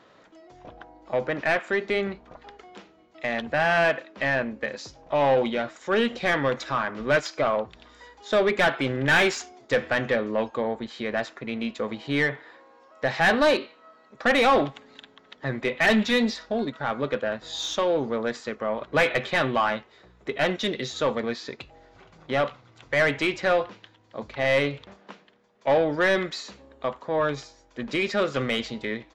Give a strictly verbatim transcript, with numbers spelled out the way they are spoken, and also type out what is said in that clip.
Open everything. And that and this. Oh yeah, free camera time. Let's go. So we got the nice Defender logo over here. That's pretty neat over here. The headlight, pretty old. And the engines, holy crap, look at that. So realistic, bro. Like, I can't lie. The engine is so realistic. Yep, very detailed. Okay. All rims, of course. The detail is amazing, dude.